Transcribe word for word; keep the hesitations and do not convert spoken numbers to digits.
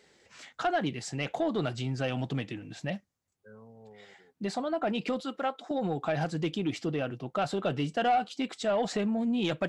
かなりですね、高度な人材を求めてるんですね。で、その中に共通プラットフォームを開発できる人であるとか、それからデジタルアーキテクチャを専門にやっぱり